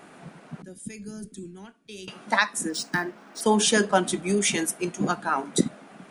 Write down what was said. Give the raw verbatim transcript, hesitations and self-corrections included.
The figures do not take taxes and social contributions into account.